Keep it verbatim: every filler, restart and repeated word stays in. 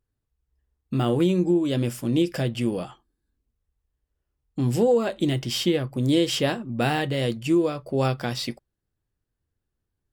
Mawingu yamefunika jua. Mvua inatishia kunyesha baada ya jua kuwaka siku.